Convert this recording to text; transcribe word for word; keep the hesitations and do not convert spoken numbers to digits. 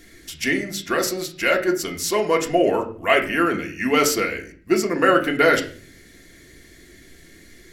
Jeans, dresses, jackets, and so much more right here in the U S A. Visit American Dash